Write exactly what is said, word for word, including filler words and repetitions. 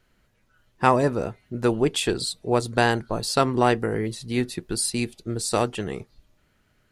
However, "The Witches" was banned by some libraries due to perceived misogyny.